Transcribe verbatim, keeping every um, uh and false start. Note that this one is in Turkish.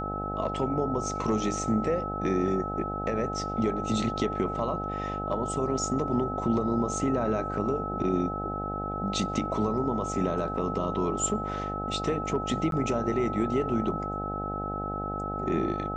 Atom bombası projesinde e, evet yöneticilik yapıyor falan ama sonrasında bunun kullanılmasıyla alakalı e, ciddi kullanılmamasıyla alakalı daha doğrusu işte çok ciddi mücadele ediyor diye duydum. E,